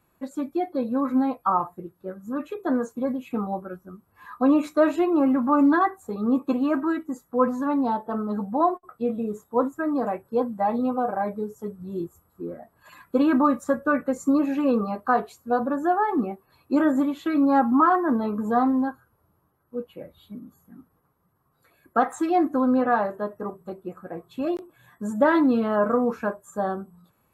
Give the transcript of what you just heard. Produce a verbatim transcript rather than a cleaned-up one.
университета Южной Африки. Звучит она следующим образом. Уничтожение любой нации не требует использования атомных бомб или использования ракет дальнего радиуса действия. Требуется только снижение качества образования и разрешение обмана на экзаменах учащимися. Пациенты умирают от рук таких врачей, здания рушатся